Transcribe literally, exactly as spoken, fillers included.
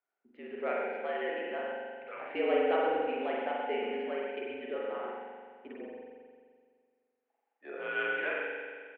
do the driving slider either. I feel like that would be like that thing is like if you'd have done that, you know. Yeah. Uh, yeah.